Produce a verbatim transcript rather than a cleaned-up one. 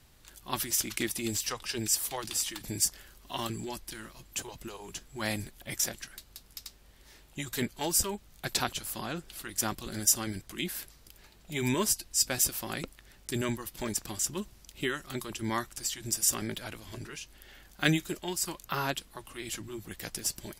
Obviously give the instructions for the students on what they're up to upload, when, et cetera. You can also attach a file, for example an assignment brief. You must specify the number of points possible. Here I'm going to mark the student's assignment out of one hundred, and you can also add or create a rubric at this point.